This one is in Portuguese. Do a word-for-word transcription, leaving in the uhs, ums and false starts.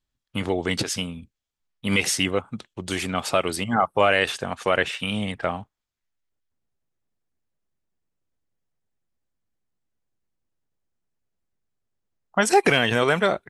envolvente, assim, imersiva do- dos dinossaurozinhos. A floresta, uma florestinha e tal. Mas é grande, né? Eu lembro.